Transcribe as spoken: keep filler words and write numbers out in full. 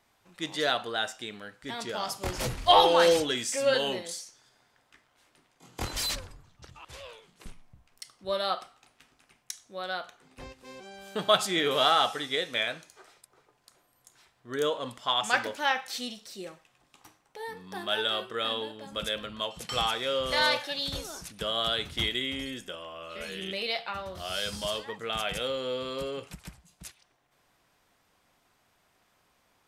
Good job, Last Gamer. Good How job. Is it? Oh my Holy goodness. smokes. What up? What up? What you? Ah, pretty good, man. Real impossible. Markiplier kitty kill. My love, bro. My name is Markiplier. Die, kitties. Die, kitties. Die. You made it out. I am Markiplier.